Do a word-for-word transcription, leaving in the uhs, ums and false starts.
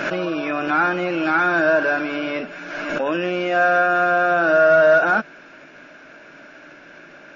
غني عن العالمين. قل يا